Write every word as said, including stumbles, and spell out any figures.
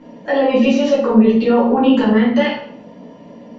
El edificio se convirtió únicamente